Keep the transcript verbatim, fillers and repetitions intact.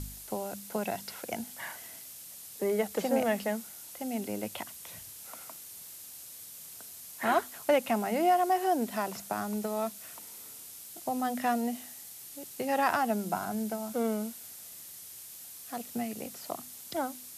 på, på rött sken. Det är jättefint min, verkligen. Till min lilla katt. Ja, och det kan man ju göra med hundhalsband och, och man kan göra armband och mm. allt möjligt så. Ja.